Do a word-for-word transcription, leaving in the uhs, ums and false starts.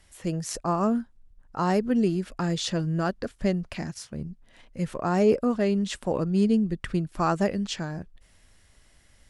things are, I believe I shall not offend Catherine if I arrange for a meeting between father and child.